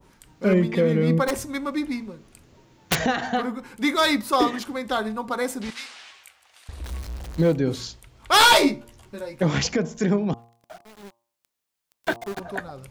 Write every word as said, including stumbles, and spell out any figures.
A Ai, minha caramba. Bibi parece mesmo a Bibi, mano. Digam aí, pessoal, nos comentários, não parece a Bibi? Meu Deus. Ai! Peraí, eu acho que eu destruí uma. Não perguntou nada.